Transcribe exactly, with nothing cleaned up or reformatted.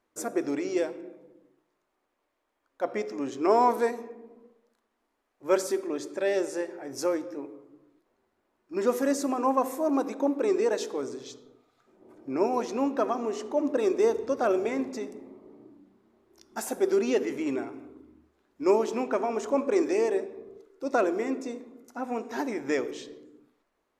Sabedoria, capítulos nove, versículos treze a dezoito, nos oferece uma nova forma de compreender as coisas. Nós nunca vamos compreender totalmente a sabedoria divina. Nós nunca vamos compreender totalmente a vontade de Deus.